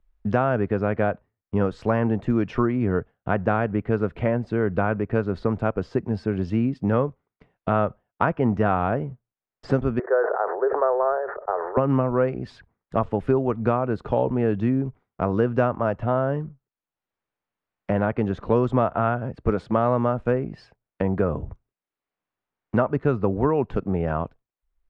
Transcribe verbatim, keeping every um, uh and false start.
die because I got, you know, slammed into a tree, or I died because of cancer, or died because of some type of sickness or disease. No, uh, I can die simply because I've lived my life, I've run my race, I fulfilled what God has called me to do, I lived out my time, and I can just close my eyes, put a smile on my face, and go. Not because the world took me out,